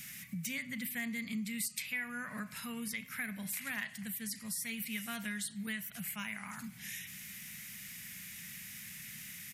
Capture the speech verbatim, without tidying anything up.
Did the defendant induce terror or pose a credible threat to the physical safety of others with a firearm?